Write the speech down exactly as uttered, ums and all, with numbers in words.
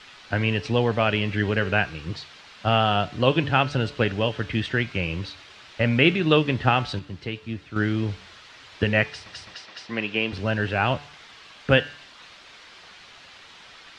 I mean, it's lower body injury, whatever that means. Uh, Logan Thompson has played well for two straight games. And maybe Logan Thompson can take you through the next many games Leonard's out. But